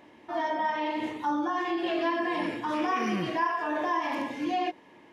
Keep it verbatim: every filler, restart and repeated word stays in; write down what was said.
जाता है, अल्लाह की किताब में अल्लाह की किताब पढ़ता है, ये